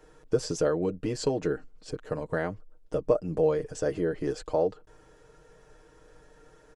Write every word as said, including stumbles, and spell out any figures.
"This is our would-be soldier," said Colonel Graham. "The Button Boy, as I hear he is called."